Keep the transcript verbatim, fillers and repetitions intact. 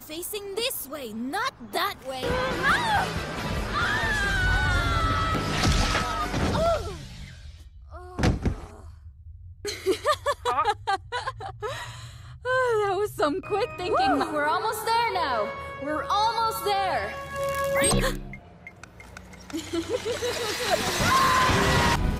Facing this way, not that way. Ah! Ah! Oh! Oh. Oh, that was some quick thinking. Woo! We're almost there now. We're almost there.